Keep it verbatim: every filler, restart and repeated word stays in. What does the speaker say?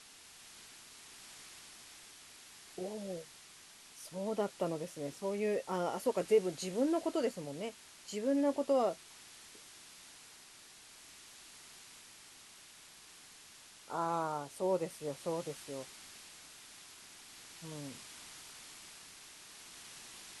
おお、そうだったのですね。そういう、ああ、そうか、全部自分のことですもんね。自分のことは、ああ、そうですよそうですよ。うん。